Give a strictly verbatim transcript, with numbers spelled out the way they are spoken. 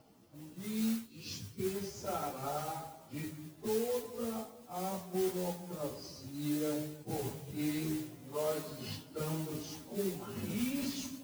me estressará de toda a burocracia, porque nós estamos com risco